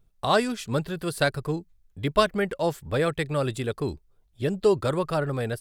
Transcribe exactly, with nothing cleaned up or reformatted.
ఆయుష్ మంత్రిత్వ శాఖకు, department of బయోటెక్నాలజీలకు ఎంతో గర్వకారణమైన